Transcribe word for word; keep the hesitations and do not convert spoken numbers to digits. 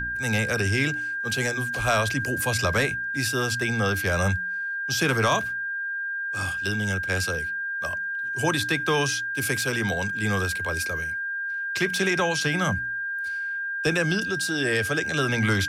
af og det hele. Nu tænker jeg, nu har jeg også lige brug for at slappe af. Lige sidde og stene noget i fjerneren. Nu sætter vi det op. Åh, ledningerne passer ikke. Nå, hurtig stikdåse, det fikser jeg lige i morgen. Lige nu, der skal bare lige slappe af. Klip til et år senere. Den der midlertidige forlængerledning løs,